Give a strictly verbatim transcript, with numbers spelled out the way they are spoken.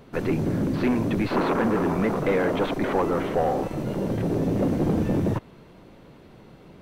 seeming to be suspended in mid-air just before their fall.